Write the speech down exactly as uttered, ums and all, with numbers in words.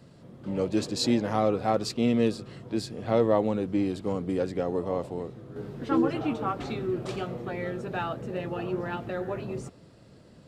You know, just the season, how how the scheme is, just however I want it to be is going to be. I just got to work hard for it. Rashawn, what did you talk to the young players about today while you were out there? What do you see?